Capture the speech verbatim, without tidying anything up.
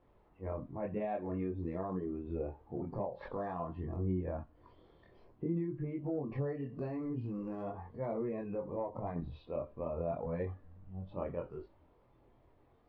You know, my dad, when he was in the Army, was uh, what we call scrounge. You know, he uh, he knew people and traded things, and uh, God, we ended up with all kinds of stuff uh, that way. That's how I got this